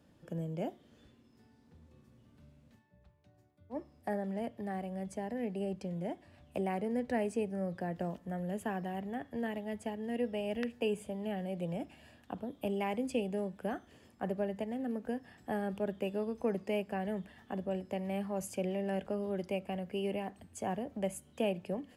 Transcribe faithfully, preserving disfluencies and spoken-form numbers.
വെക്കുന്നുണ്ട്. അപ്പം നമ്മൾ നാരങ്ങാച്ചാറ് റെഡി ആയിട്ടുണ്ട്. എല്ലാവരും ഒന്ന് ട്രൈ ചെയ്ത് നോക്കുക കേട്ടോ. നമ്മൾ സാധാരണ നാരങ്ങാച്ചാറിനൊരു വേറൊരു ടേസ്റ്റ് തന്നെയാണ് ഇതിന്. അപ്പം എല്ലാവരും ചെയ്ത് നോക്കുക. അതുപോലെ തന്നെ നമുക്ക് പുറത്തേക്കൊക്കെ കൊടുത്തേക്കാനും അതുപോലെ തന്നെ ഹോസ്റ്റലിലുള്ളവർക്കൊക്കെ കൊടുത്തേക്കാനൊക്കെ ഈ ഒരു അച്ചാർ ബെസ്റ്റ് ആയിരിക്കും.